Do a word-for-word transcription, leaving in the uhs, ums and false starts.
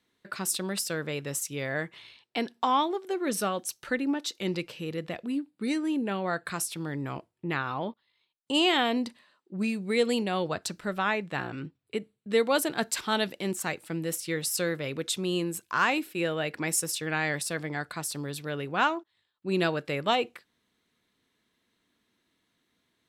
customer survey this year, and all of the results pretty much indicated that we really know our customer no- now, and we really know what to provide them. It, there wasn't a ton of insight from this year's survey, which means I feel like my sister and I are serving our customers really well. We know what they like.